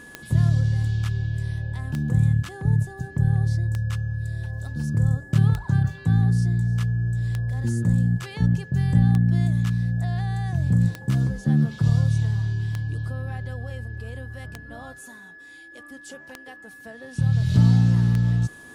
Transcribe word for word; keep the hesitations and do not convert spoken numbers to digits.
Tripping, got the fellas on the phone.